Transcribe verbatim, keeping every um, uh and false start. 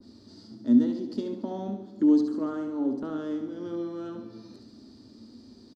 And then he came home, he was crying all the time.